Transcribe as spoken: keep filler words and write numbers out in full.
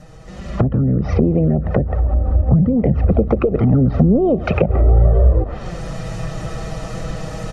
not only receiving love, but wanting desperately to give it and almost need to give it.